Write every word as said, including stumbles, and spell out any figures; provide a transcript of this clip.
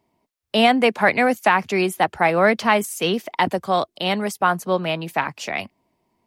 And they partner with factories that prioritize safe, ethical, and responsible manufacturing.